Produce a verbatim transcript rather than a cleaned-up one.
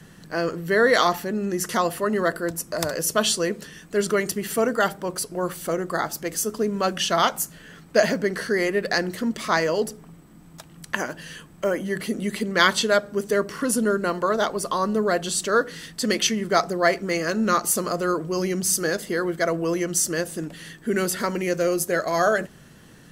Uh, very often, in these California records uh, especially, there's going to be photograph books or photographs, basically mugshots that have been created and compiled. Uh, uh, you can you can match it up with their prisoner number that was on the register to make sure you've got the right man, not some other William Smith. Here we've got a William Smith, and who knows how many of those there are. And